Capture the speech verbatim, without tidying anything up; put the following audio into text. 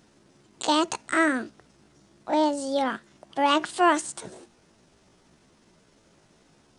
Get on with your breakfast.